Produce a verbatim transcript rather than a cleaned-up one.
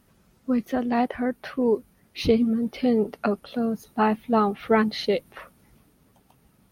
With the latter two she maintained a close lifelong friendship.